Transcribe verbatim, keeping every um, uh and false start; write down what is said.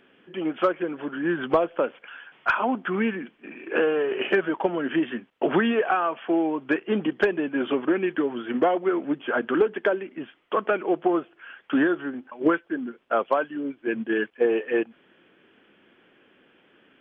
instruction for his masters. How do we uh, have a common vision? We are for the independence and sovereignty of Zimbabwe, which ideologically is totally opposed to having Western uh, values and, uh, and